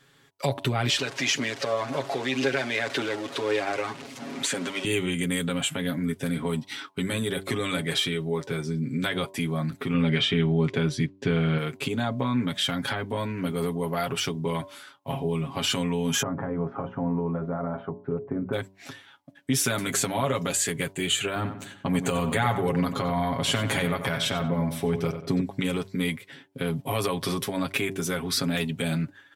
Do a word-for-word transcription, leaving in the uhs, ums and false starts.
aktuális lett ismét a, a Covid, remélhetőleg utoljára. Szerintem így évvégén érdemes megemlíteni, hogy, hogy mennyire különleges év volt ez, negatívan különleges év volt ez itt Kínában, meg Shanghaiban, meg azokban a városokban, ahol hasonló, Shanghaihoz hasonló lezárások történtek. Visszaemlékszem arra a beszélgetésre, amit a Gábornak a, a Shanghai lakásában folytattunk, mielőtt még hazautazott volna kétezer-huszonegyben